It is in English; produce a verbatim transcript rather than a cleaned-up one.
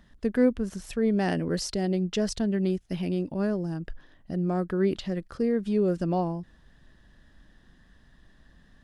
The group of the three men were standing just underneath the hanging oil lamp, and Marguerite had a clear view of them all.